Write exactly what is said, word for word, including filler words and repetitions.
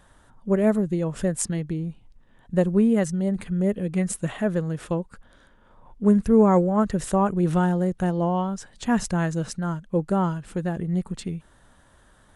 whatever the offense may be, that we as men commit against the heavenly folk, when through our want of thought we violate thy laws, chastise us not, O God, for that iniquity.